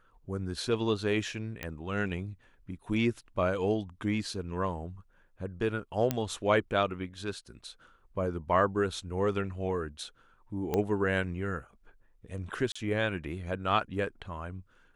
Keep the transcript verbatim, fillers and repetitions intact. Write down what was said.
when the civilization and learning bequeathed by old Greece and Rome had been almost wiped out of existence by the barbarous northern hordes who overran Europe, and Christianity had not yet time